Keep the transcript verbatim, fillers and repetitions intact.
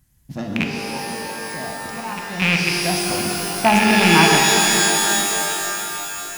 Doesn't even matter.